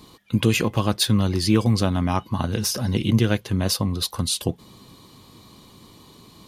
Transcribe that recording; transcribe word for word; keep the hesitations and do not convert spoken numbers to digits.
Durch Operationalisierung seiner Merkmale ist eine indirekte Messung des Konstrukts